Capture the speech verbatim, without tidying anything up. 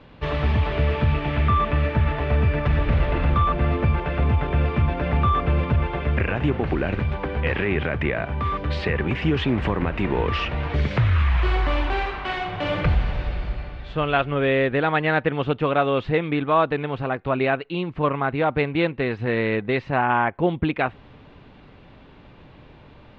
Radio Popular, Herri Ratia. Servicios informativos. Son las nueve de la mañana, tenemos ocho grados en Bilbao, atendemos a la actualidad informativa pendientes eh, de esa complicación